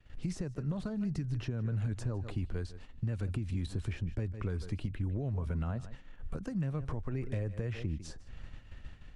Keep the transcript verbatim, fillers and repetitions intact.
He said that not only did the German hotel keepers never give you sufficient bedclothes to keep you warm overnight, but they never properly aired their sheets.